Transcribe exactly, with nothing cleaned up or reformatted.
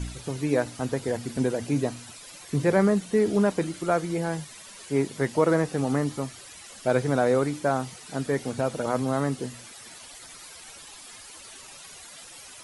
estos días antes que la quiten de taquilla. Sinceramente, una película vieja que recuerdo en este momento, para ver si me la veo ahorita antes de comenzar a trabajar nuevamente.